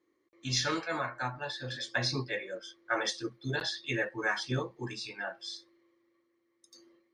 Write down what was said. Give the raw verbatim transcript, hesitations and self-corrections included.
Hi són remarcables els espais interiors, amb estructures i decoració originals.